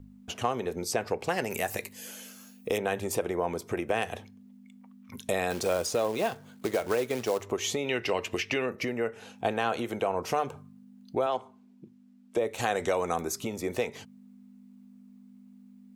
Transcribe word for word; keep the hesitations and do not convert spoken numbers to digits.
communism, central planning ethic in nineteen seventy-one was pretty bad. And uh, so, yeah, we got Reagan, George Bush Senior, George Bush Junior, and now even Donald Trump. Well, they're kind of going on this Keynesian thing.